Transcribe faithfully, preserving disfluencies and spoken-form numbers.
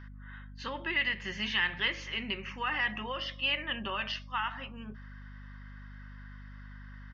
So bildete sich ein Riss in dem vorher durchgehenden deutschsprachigen